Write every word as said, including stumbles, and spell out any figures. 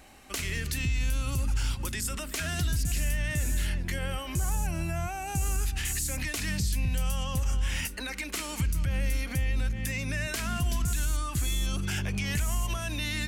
Give to you what these other fellas can. Girl, my love is unconditional, and I can prove it, baby. Nothing that I won't do for you. I get on my knees.